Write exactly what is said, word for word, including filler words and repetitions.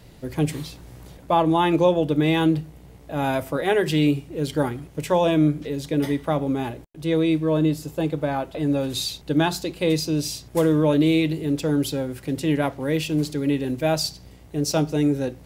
other countries. Bottom line, global demand uh, for energy is growing. Petroleum is going to be problematic. D O E really needs to think about, in those domestic cases, what do we really need in terms of continued operations? Do we need to invest in something that